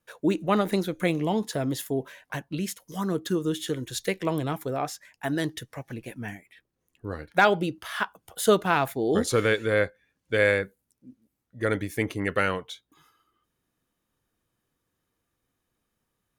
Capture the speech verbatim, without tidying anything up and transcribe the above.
We one of the things we're praying long term is for at least one or two of those children to stick long enough with us and then to properly get married. Right. That would be po- so powerful. Right. So they're they're they're going to be thinking about